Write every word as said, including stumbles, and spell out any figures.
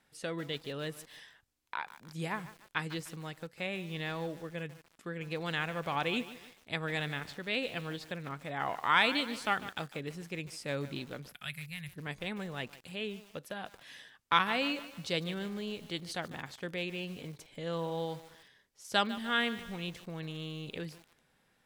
so ridiculous. I, yeah, I just am like, okay, you know, we're going to, we're going to get one out of our body and we're going to masturbate and we're just going to knock it out. I didn't start, okay, this is getting so deep. I'm like, again, if you're my family, like, hey, what's up? I genuinely didn't start masturbating until sometime twenty twenty. It was